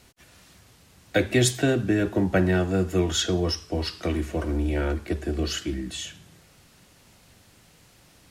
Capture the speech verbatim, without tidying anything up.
Aquesta ve acompanyada del seu espòs californià que té dos fills.